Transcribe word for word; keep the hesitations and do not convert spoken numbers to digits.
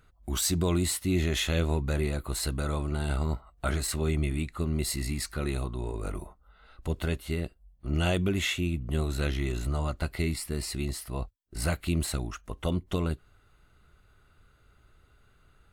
Už si bol istý, že šéf ho berie ako seberovného a že svojimi výkonmi si získal jeho dôveru. Po tretie, v najbližších dňoch zažije znova také isté svinstvo, za kým sa už po tomto lete